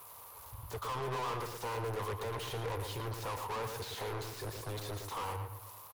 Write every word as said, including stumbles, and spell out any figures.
The communal understanding of redemption and human self-worth has changed since Newton's time.